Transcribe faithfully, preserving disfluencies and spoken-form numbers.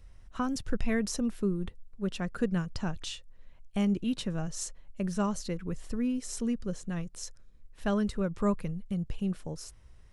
Hans prepared some food, which I could not touch, and each of us, exhausted with three sleepless nights, fell into a broken and painful sleep.